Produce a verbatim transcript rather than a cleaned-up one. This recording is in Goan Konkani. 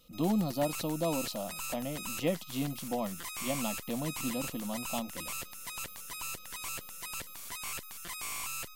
दोन हजार चवदा वर्सा ताणें जेट जेम्स बॉन्ड ह्या नाट्यमय थ्रिलर फिल्मांत काम केलें.